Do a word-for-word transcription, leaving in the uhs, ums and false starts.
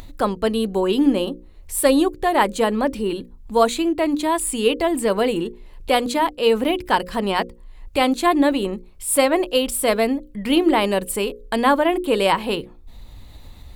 Company बोईंगने संयुक्त राज्यांमधील वॉशिंग्टनच्या सिएटलजवळील त्यांच्या एव्हरेट कारखान्यात त्यांच्या नवीन सात आठ सात ड्रीमलाइनरचे अनावरण केले आहे.